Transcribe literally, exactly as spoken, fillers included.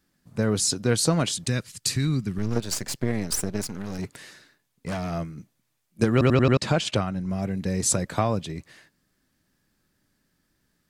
there was there's so much depth to the religious experience that isn't really um, that really, really, really touched on in modern day psychology.